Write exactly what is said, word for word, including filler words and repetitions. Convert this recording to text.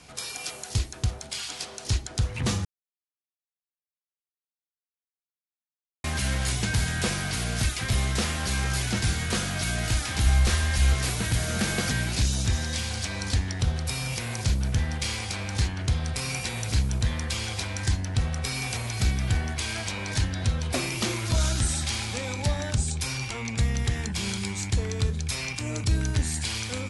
Produced a